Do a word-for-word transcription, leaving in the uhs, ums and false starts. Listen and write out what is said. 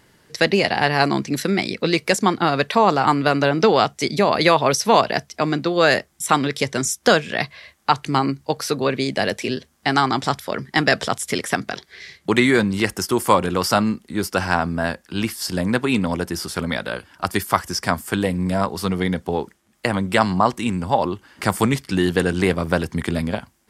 Värdera, är det här någonting för mig? Och lyckas man övertala användaren då att ja, jag har svaret, ja men då är sannolikheten större att man också går vidare till en annan plattform, en webbplats till exempel. Och det är ju en jättestor fördel. Och sen just det här med livslängden på innehållet i sociala medier. Att vi faktiskt kan förlänga, och som du var inne på, även gammalt innehåll kan få nytt liv eller leva väldigt mycket längre.